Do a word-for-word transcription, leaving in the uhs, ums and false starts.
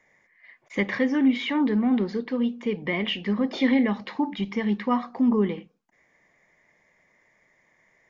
Cette résolution demande aux autorités belges de retirer leurs troupes du territoire congolais.